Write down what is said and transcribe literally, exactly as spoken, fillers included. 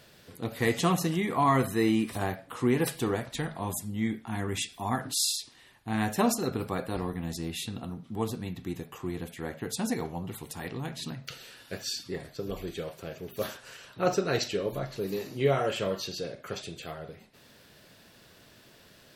Okay, Jonathan, you are the uh, creative director of New Irish Arts. Uh, tell us a little bit about that organisation and what does it mean to be the creative director? It sounds like a wonderful title, actually. It's yeah, it's a lovely job title, but that's a nice job, actually. New Irish Arts is a Christian charity.